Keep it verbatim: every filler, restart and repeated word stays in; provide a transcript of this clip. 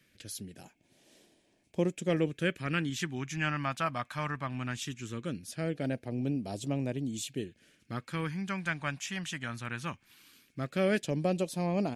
밝혔습니다. 포르투갈로부터의 반환 이십오 주년을 맞아 마카오를 방문한 시 주석은 사흘간의 방문 마지막 날인 이십 일 마카오 행정장관 취임식 연설에서 마카오의 전반적 상황은